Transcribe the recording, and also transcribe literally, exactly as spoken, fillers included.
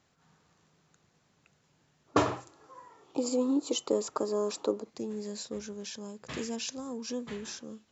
извините что я сказала чтобы ты не заслуживаешь лайк ты зашла уже вышла